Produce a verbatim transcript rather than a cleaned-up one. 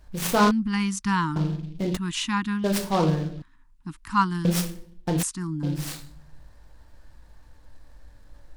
The sun blazed down into a shadowless hollow of colours and stillness.